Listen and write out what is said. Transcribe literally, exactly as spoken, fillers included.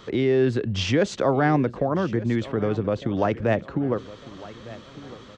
is just around the corner. Good news for those of us who like that cooler.